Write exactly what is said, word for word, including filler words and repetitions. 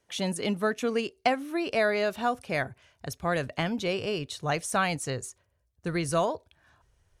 in virtually every area of healthcare as part of M J H Life Sciences. The result?